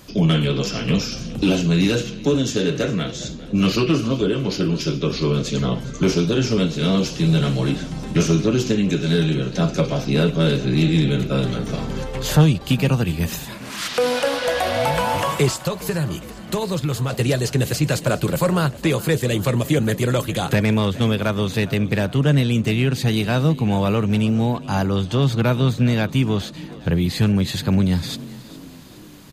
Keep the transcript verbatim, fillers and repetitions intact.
Un año, dos años. Las medidas pueden ser eternas. Nosotros no queremos ser un sector subvencionado. Los sectores subvencionados tienden a morir. Los sectores tienen que tener libertad, capacidad para decidir y libertad de mercado. Soy Quique Rodríguez. Stock Ceramic. Todos los materiales que necesitas para tu reforma te ofrece la información meteorológica. Tenemos nueve grados de temperatura. En el interior se ha llegado como valor mínimo a los dos grados negativos. Previsión Moisés Camuñas.